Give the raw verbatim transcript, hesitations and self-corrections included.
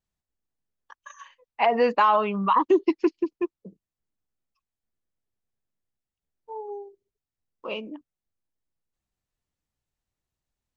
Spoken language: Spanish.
Eso estaba muy mal. Bueno.